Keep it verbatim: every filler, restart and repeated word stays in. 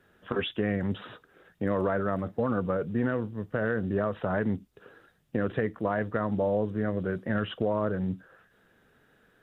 first games, you know, right around the corner. But being able to prepare and be outside and, you know, take live ground balls, being able to inter-squad and